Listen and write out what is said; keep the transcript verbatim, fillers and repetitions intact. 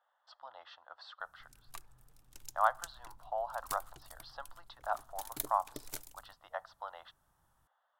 explanation of scriptures. Now I presume Paul had reference here simply to that form of prophecy, which is the explanation.